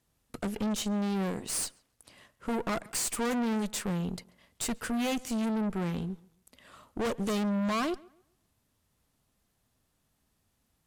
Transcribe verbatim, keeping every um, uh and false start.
of engineers who are extraordinarily trained to create the human brain, what they might